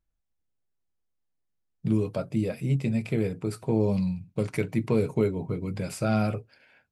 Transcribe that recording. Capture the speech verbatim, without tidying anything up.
Ludopatía. Y tiene que ver pues con cualquier tipo de juego, juegos de azar,